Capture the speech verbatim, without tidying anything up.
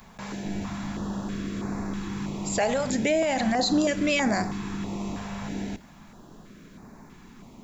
салют сбер нажми отмена